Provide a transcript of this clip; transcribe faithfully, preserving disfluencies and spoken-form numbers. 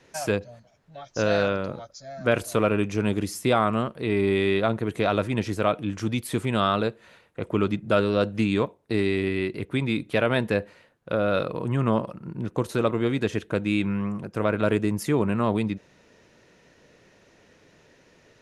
Certo, ma certo, eh, ma verso la certo. religione cristiana, e anche perché alla fine ci sarà il giudizio finale, che è quello di- dato da Dio, e, e quindi chiaramente eh, ognuno nel corso della propria vita cerca di mh, trovare la redenzione, no? Quindi